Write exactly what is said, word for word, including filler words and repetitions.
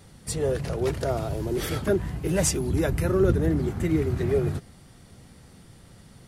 De esta vuelta eh, manifiestan es la seguridad. ¿Qué rol va a tener el Ministerio del Interior?